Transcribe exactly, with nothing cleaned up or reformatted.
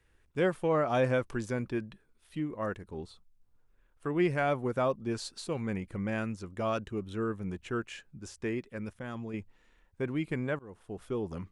Therefore I have presented few articles. For we have without this so many commands of God to observe in the church, the state, and the family, that we can never fulfill them.